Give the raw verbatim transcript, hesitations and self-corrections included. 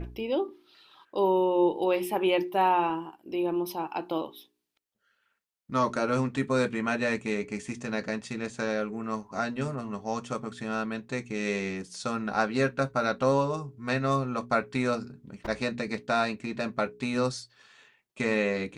partido o, o es abierta, digamos, a, a todos? No, claro, es un tipo de primaria que, que existen acá en Chile hace algunos años, unos unos ocho aproximadamente, que son abiertas para todos, menos los partidos, la gente que está inscrita en partidos que,